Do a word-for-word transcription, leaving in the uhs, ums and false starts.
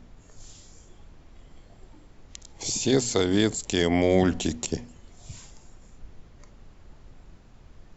все советские мультики